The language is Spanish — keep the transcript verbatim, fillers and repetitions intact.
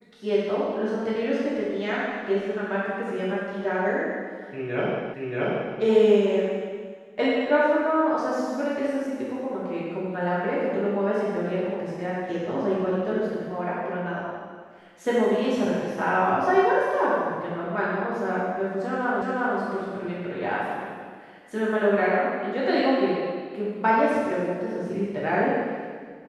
quieto. Los anteriores que tenía, que es de una marca que se llama Key Dagger, eh, el micrófono, o sea, se supone que es así tipo como que con alambre, que tú lo mueves y en teoría como que se queda quieto, o sea, igualito a los que tengo ahora, pero nada. Se movía y se regresaba, o sea, igual estaba como que normal, ¿no? O sea, me funcionaba, funcionaba súper, súper bien, pero ya fue. Se me malograron. Y yo te digo que, que vayas y preguntes así literal.